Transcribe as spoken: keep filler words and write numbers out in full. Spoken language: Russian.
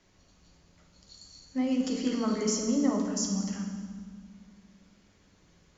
новинки фильмов для семейного просмотра